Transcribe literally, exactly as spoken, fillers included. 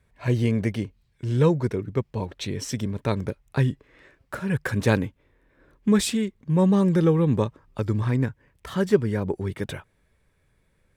ꯍꯌꯦꯡꯗꯒꯤ ꯂꯧꯒꯗꯧꯔꯤꯕ ꯄꯥꯎ-ꯆꯦ ꯑꯁꯤꯒꯤ ꯃꯇꯥꯡꯗ ꯑꯩ ꯈꯔ ꯈꯟꯖꯥꯟꯅꯩ꯫ ꯃꯁꯤ ꯃꯃꯥꯡꯗ ꯂꯧꯔꯝꯕ ꯑꯗꯨꯝꯍꯥꯏꯅ ꯊꯥꯖꯕ ꯌꯥꯕ ꯑꯣꯏꯒꯗ꯭ꯔꯥ?